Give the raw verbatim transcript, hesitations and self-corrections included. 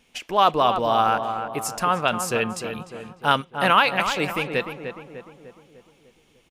blah, blah, blah. It's a time of uncertainty. Um, and I actually think that